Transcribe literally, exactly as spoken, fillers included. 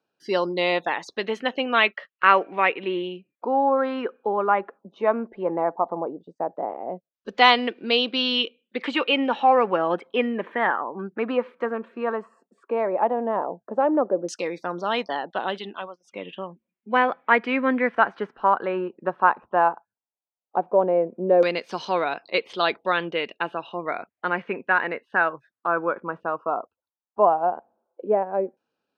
feel nervous, but there's nothing like outrightly gory or like jumpy in there apart from what you've just said there. But then maybe because you're in the horror world in the film, maybe it doesn't feel as scary. I don't know, because I'm not good with scary films either, but I didn't I wasn't scared at all. Well, I do wonder if that's just partly the fact that I've gone in knowing it's a horror. It's like branded as a horror, and I think that in itself I worked myself up. But yeah, I